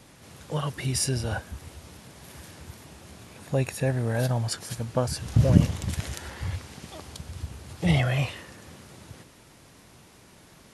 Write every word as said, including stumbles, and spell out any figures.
little pieces of flakes everywhere. That almost looks like a busted point. Anyway.